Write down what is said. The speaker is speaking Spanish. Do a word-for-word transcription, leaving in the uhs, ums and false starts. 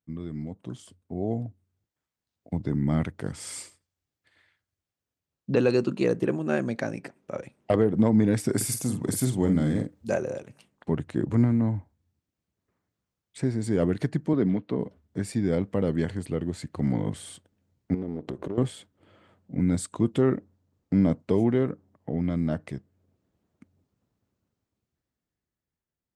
Uno de motos o, o de marcas. De lo que tú quieras, tiremos una de mecánica, a ver. A ver, no, mira, esta, esta, esta es, esta es buena, ¿eh? Dale, dale. Porque, bueno, no. Sí, sí, sí. A ver, ¿qué tipo de moto es ideal para viajes largos y cómodos? ¿Una motocross, una scooter, una tourer o una naked?